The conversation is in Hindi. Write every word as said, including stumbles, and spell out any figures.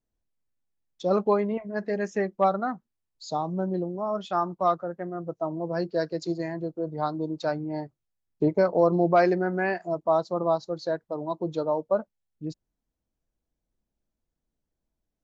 चल कोई नहीं, मैं तेरे से एक बार ना शाम में मिलूंगा, और शाम को आकर के मैं बताऊंगा भाई क्या क्या चीजें हैं जो तुझे ध्यान देनी चाहिए। ठीक है, और मोबाइल में मैं पासवर्ड वासवर्ड सेट करूंगा कुछ जगहों पर।